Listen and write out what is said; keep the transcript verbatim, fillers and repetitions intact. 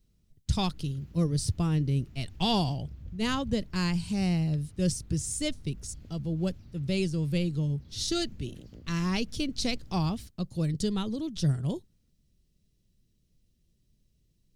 talking or responding at all. Now that I have the specifics of what the vasovagal should be, I can check off, according to my little journal,